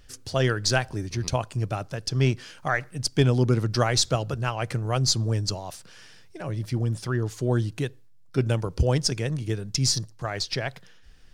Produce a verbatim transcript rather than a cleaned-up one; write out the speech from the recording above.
player exactly that you're mm-hmm. talking about. That to me, all right, it's been a little bit of a dry spell, but now I can run some wins off. You know, if you win three or four, you get a good number of points. Again, you get a decent prize check.